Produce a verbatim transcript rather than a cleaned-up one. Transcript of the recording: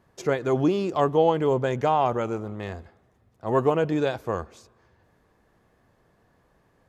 straight that we are going to obey God rather than men. And we're going to do that first.